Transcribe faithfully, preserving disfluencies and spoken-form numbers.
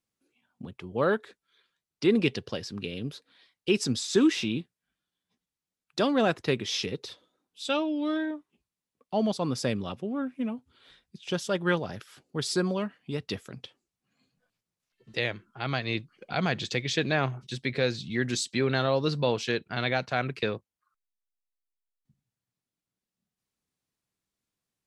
went to work, didn't get to play some games, ate some sushi, don't really have to take a shit. So we're almost on the same level. We're, you know, it's just like real life. We're similar yet different. Damn, I might need, I might just take a shit now just because you're just spewing out all this bullshit and I got time to kill.